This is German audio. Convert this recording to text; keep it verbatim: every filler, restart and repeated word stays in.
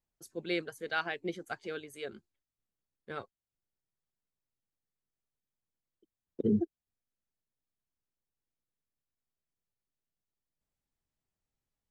das Problem, dass wir da halt nicht uns aktualisieren. Ja.